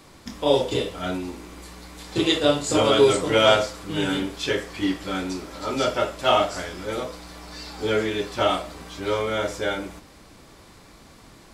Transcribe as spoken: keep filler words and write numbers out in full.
Okay. And to get them some of those grasp mm-hmm. and check people, and I'm not a talker, you know. I don't really talk, you know what I'm saying?